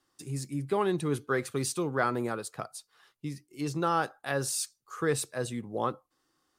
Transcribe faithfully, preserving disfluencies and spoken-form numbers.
he's he's going into his breaks, but he's still rounding out his cuts. He's he's not as crisp as you'd want.